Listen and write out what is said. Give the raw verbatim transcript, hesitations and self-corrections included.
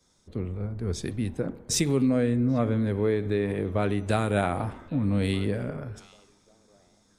Deosebită. Sigur, noi nu avem nevoie de validarea unui